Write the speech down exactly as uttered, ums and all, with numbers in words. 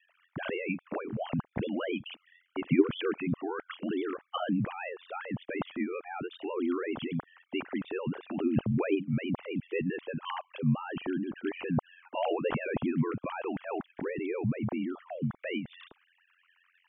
ninety-eight point one The Lake. If you're searching for a clear, unbiased science-based view of how to slow your aging, decrease illness, lose weight, maintain fitness, and optimize your nutrition, all with a head of humor, Vital Health Radio may be your home base.